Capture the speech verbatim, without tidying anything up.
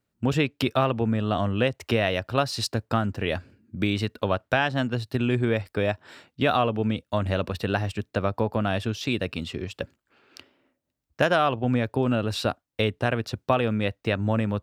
Musiikkialbumilla on letkeä ja klassista countrya. Biisit ovat pääsääntöisesti lyhyehköjä ja albumi on helposti lähestyttävä kokonaisuus siitäkin syystä. Tätä albumia kuunnellessa ei tarvitse paljon miettiä monimut,